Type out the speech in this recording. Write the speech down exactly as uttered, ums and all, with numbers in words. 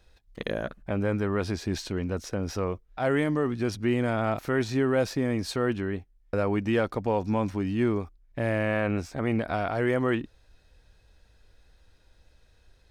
Yeah. And then the rest is history in that sense. So I remember just being a first year resident in surgery that we did a couple of months with you. And I mean, I, I remember